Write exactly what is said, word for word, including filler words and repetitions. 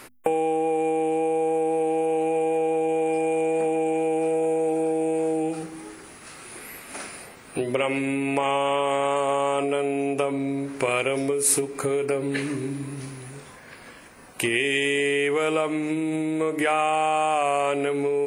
ब्रह्मानंदं परम सुखदं केवलं ज्ञानमु